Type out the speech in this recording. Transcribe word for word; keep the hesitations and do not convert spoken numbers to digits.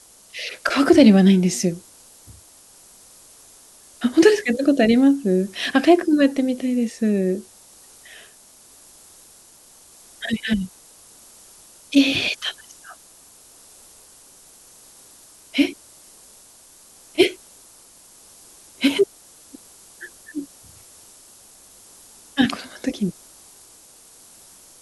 川下りはないんですよ。あ、ほんとですか？やったことあります？あ、カヤックもやってみたいです。はいはい。ええ、楽しそう。え？え？え？あ、子供ん時に。